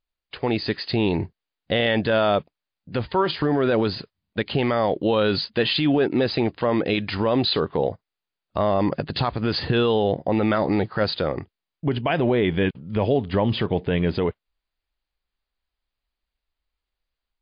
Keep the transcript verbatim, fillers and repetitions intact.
twenty sixteen. And uh, the first rumor that was that came out was that she went missing from a drum circle um, at the top of this hill on the mountain in Crestone. Which, by the way, the the whole drum circle thing is a